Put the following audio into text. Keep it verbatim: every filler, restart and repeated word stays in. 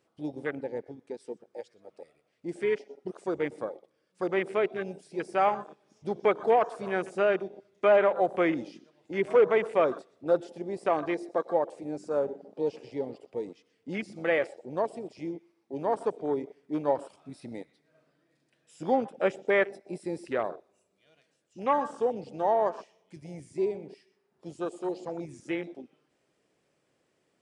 pelo Governo da República sobre esta matéria. E fez porque foi bem feito. Foi bem feito na negociação do pacote financeiro para o país. E foi bem feito na distribuição desse pacote financeiro pelas regiões do país. E isso merece o nosso elogio, o nosso apoio e o nosso reconhecimento. Segundo aspecto essencial. Não somos nós que dizemos que os Açores são um exemplo